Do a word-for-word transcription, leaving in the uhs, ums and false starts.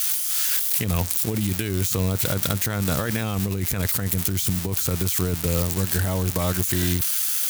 you know, what do you do? So I, I, I'm trying to, right now I'm really kind of cranking through some books. I just read uh, Rutger Hauer's biography.